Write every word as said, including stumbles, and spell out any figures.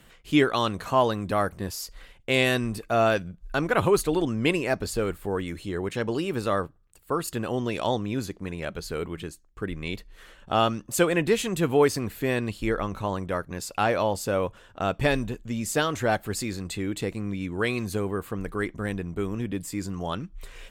here on Calling Darkness. And uh, I'm going to host a little mini episode for you here, which I believe is our first and only all-music mini episode, which is pretty neat. Um, so in addition to voicing Finn here on Calling Darkness, I also uh, penned the soundtrack for Season two, taking the reins over from the great Brandon Boone, who did Season one.